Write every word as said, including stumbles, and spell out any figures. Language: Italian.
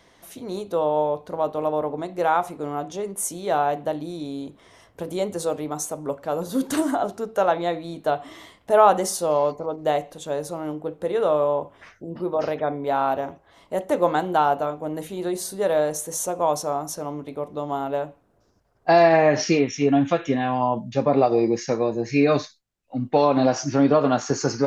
Finito, ho trovato lavoro come grafico in un'agenzia e da lì praticamente sono rimasta bloccata tutta la, tutta la mia vita. Però adesso te l'ho detto, cioè sono in quel periodo in cui vorrei cambiare. E a te com'è andata? Quando hai finito di studiare, stessa cosa, se non mi ricordo male. Eh sì, sì, no, infatti ne ho già parlato di questa cosa. Sì, io s- un po' nella, mi sono ritrovato nella stessa situazione